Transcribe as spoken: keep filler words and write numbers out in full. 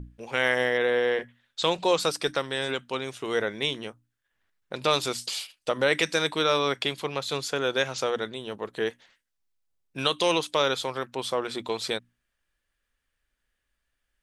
mujeres, son cosas que también le pueden influir al niño. Entonces, también hay que tener cuidado de qué información se le deja saber al niño, porque no todos los padres son responsables y conscientes.